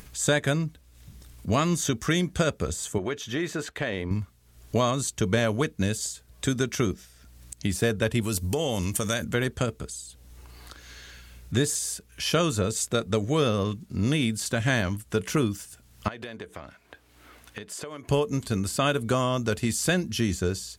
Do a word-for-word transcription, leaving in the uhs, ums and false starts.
Second, one supreme purpose for which Jesus came was to bear witness to the truth. He said that he was born for that very purpose. This shows us that the world needs to have the truth identified. It's so important in the sight of God that he sent Jesus